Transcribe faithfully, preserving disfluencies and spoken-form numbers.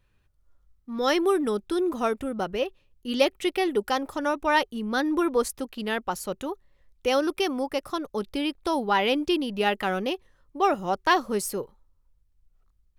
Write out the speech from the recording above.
মই মোৰ নতুন ঘৰটোৰ বাবে ইলেক্ট্ৰিকেল দোকানখনৰ পৰা ইমানবোৰ বস্তু কিনাৰ পাছতো তেওঁলোকে মোক এখন অতিৰিক্ত ৱাৰেণ্টি নিদিয়াৰ কাৰণে বৰ হতাশ হৈছোঁ।